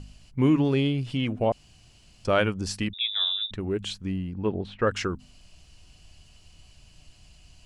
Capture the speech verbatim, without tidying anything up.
Moodily, he walked side of the steep to which the little structure